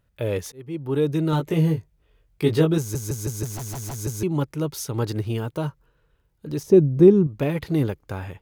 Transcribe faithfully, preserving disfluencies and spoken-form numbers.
ऐसे भी बुरे दिन आते हैं कि जब इस मतलब समझ नहीं आता जिससे दिल बैठने लगता है।